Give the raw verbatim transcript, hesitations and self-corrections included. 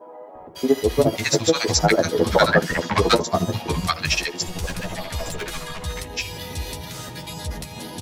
It is also expected to provide important partnerships